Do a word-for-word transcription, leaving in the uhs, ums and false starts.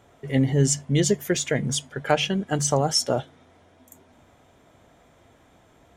in his "Music for Strings, Percussion and Celesta".